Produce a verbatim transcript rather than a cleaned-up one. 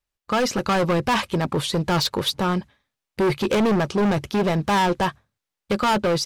Kaisla kaivoi pähkinäpussin taskustaan, pyyhki enimmät lumet kiven päältä ja kaatoi